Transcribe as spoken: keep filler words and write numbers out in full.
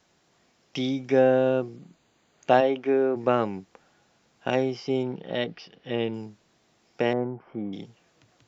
Tigerbalm Hygin X and Pansy